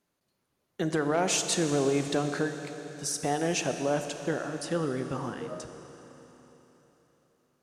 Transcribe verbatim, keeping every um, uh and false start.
In their rush to relieve Dunkirk, the Spanish had left their artillery behind.